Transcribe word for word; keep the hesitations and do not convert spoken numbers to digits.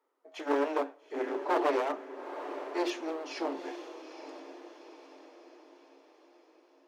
actuel est le Coréen Esmin Chung.